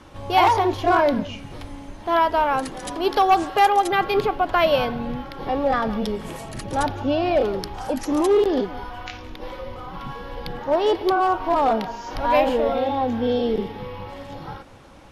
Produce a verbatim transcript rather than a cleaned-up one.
Yes, and charge. Tara, tara. Mito, wag, pero wag natin siya patayin. I'm laggy. Not him. It's me. Wait, Marcos. Okay, I'm sure. Laggy.